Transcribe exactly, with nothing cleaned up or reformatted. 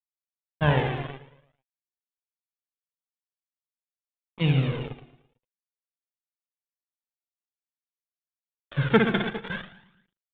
はい。ええ。